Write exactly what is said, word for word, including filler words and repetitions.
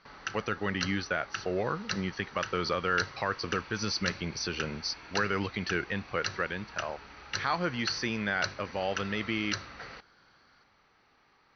what they're going to use that for, and you think about those other parts of their business making decisions where they're looking to input threat intel, how have you seen that evolve? And maybe